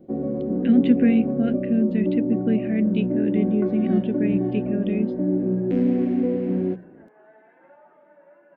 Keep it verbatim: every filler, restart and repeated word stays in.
Algebraic block codes are typically hard-decoded using algebraic decoders.